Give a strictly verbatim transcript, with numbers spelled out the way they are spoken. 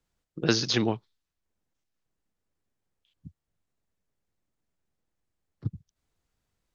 Vas-y, dis-moi.